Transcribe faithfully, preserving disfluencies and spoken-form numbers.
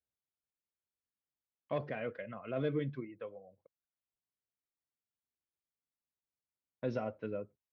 Ok, ok, no, l'avevo intuito comunque. Esatto, esatto.